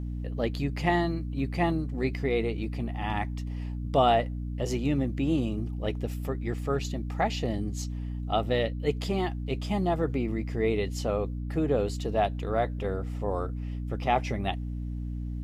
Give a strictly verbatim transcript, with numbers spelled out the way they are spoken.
Like, you can you can recreate it, you can act, but as a human being, like the your first impressions of it, it can't it can never be recreated. So kudos to that director for for capturing that.